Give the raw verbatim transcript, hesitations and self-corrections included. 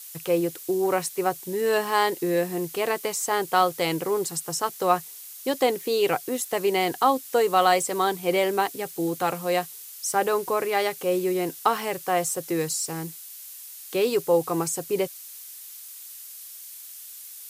Keijut uurastivat myöhään yöhön kerätessään talteen runsasta satoa, joten Fiira ystävineen auttoi valaisemaan hedelmä- ja puutarhoja sadonkorjaaja Keijujen ahertaessa työssään. Keijupoukamassa pidettiin